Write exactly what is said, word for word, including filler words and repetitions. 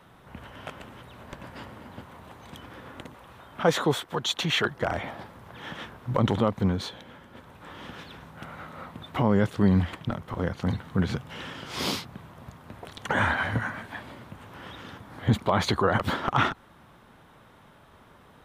high school sports t-shirt guy, bundled up in his polyethylene, not polyethylene, what is it? His plastic wrap.